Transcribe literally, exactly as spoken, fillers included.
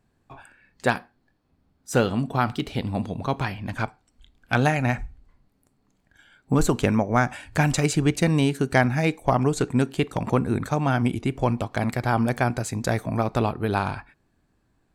จะเสริมความคิดเห็นของผมเข้าไปนะครับอันแรกนะคุณวสุเขียนบอกว่าการใช้ชีวิตเช่นนี้คือการให้ความรู้สึกนึกคิดของคนอื่นเข้ามามีอิทธิพลต่อการกระทำและการตัดสินใจของเราตลอดเวลา